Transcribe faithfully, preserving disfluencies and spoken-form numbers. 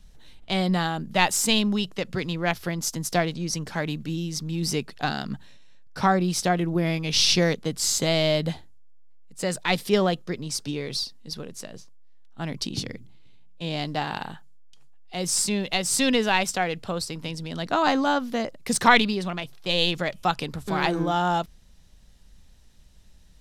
And um, that same week that Britney referenced and started using Cardi B's music, um, Cardi started wearing a shirt that said, it says, "I feel like Britney Spears," is what it says on her t-shirt. And uh, as soon as soon as I started posting things and being like, oh, I love that, because Cardi B is one of my favorite fucking performers. Mm. I love